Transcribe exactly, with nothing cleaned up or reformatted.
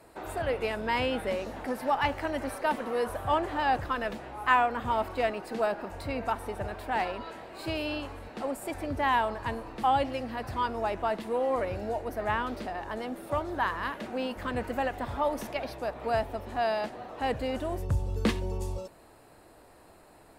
Absolutely amazing, because what I kind of discovered was on her kind of hour and a half journey to work of two buses and a train, she was sitting down and idling her time away by drawing what was around her, and then from that we kind of developed a whole sketchbook worth of her, her doodles.